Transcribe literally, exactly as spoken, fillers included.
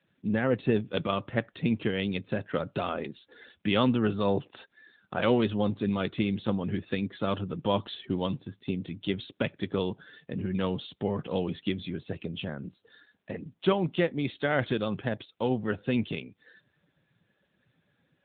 narrative about pep tinkering, et cetera, dies. Beyond the result, I always want in my team someone who thinks out of the box, who wants his team to give spectacle, and who knows sport always gives you a second chance. And don't get me started on Pep's overthinking.